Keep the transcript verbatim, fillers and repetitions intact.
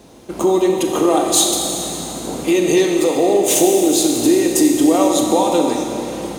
according to Christ. In him the whole fullness of deity dwells bodily,